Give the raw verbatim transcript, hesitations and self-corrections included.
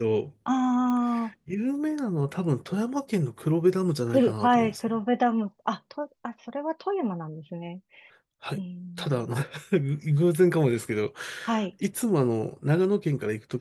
と、ああ、有名なのは多分富山県の黒部ダムじゃないかくる、はい、なと思うんですよ。黒部ダム。あ、と、あ、それは富山なんですね。はうい。ただ、あん。の偶然かもですけど、はい。いつもあの、長野県から行くと